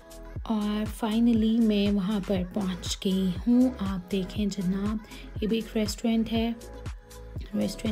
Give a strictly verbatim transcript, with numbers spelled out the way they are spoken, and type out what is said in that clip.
और फाइनली मैं वहाँ पर पहुँच गई हूँ। आप देखें जनाब, ये भी एक रेस्टोरेंट है। रेस्टोरेंट